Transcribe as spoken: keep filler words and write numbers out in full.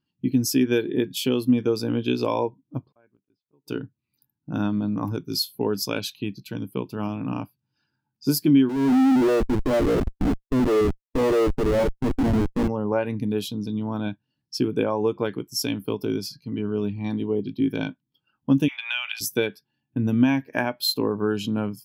you can see that it shows me those images all applied with this filter. Um, and I'll hit this forward slash key to turn the filter on and off. So this can be really similar lighting conditions, and you want to see what they all look like with the same filter. This can be a really handy way to do that. One thing to note is that in the Mac App Store version of